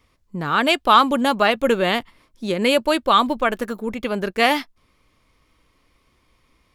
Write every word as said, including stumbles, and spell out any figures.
நானே பாம்புன்னா பயப்படுவேன், என்னைய போய் பாம்பு படத்துக்கு கூட்டிட்டு வந்திருக்க.